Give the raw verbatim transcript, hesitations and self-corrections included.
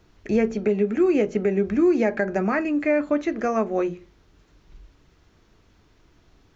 Я тебя люблю, я тебя люблю, я когда маленькая хочет головой.